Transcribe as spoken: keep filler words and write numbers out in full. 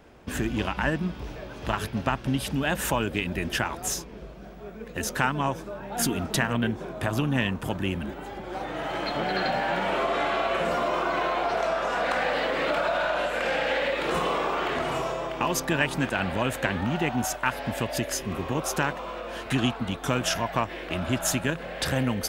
Für ihre Alben brachten B A P nicht nur Erfolge in den Charts. Es kam auch zu internen personellen Problemen. Ausgerechnet an Wolfgang Niedegens achtundvierzigsten Geburtstag gerieten die Kölsch-Rocker in hitzige Trennungsdiskussionen.